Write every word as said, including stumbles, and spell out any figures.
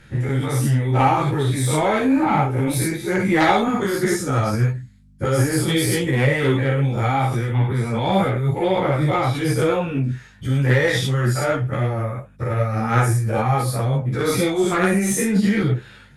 Então, assim, o dado por si só é nada. Então, você precisa criar alguma coisa com esse dado, né? Então, às vezes, eu sem ideia, eu quero mudar, fazer alguma coisa nova, eu coloco lá embaixo, sugestão de um dashboard, sabe, para análise de dados e tal. Então, assim, eu uso mais nesse sentido.